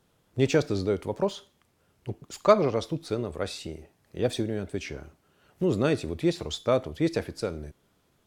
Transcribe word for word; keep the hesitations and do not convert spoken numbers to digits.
Мне часто задают вопрос, ну, как же растут цены в России? Я все время отвечаю. Ну, знаете, вот есть Росстат, вот есть официальные